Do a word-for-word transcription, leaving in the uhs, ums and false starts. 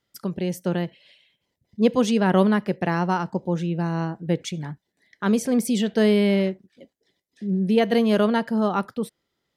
v priestore nepožíva rovnaké práva, ako požíva väčšina. A myslím si, že to je vyjadrenie rovnakého aktu